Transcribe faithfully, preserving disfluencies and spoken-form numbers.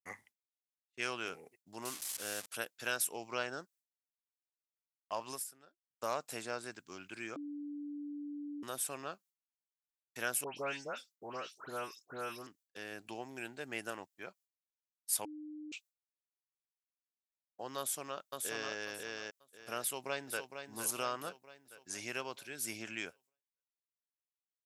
Şey oluyor. Bunun e, Pre Prens Oberyn'ın ablasını dağa tecavüz edip öldürüyor. Ondan sonra Prens Oberyn da ona kral, kralın e, doğum gününde meydan okuyor. Ondan sonra, ondan sonra e, e, Prens Oberyn da mızrağını zehire batırıyor, zehirliyor.